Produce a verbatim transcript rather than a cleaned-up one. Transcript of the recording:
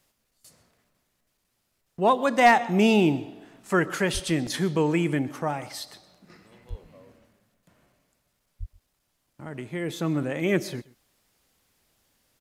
What would that mean for Christians who believe in Christ? I already hear some of the answers.